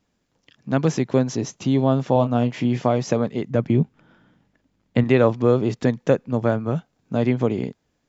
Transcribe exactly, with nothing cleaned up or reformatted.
number sequence is T one four nine three five seven eight W and date of birth is twenty third November nineteen forty eight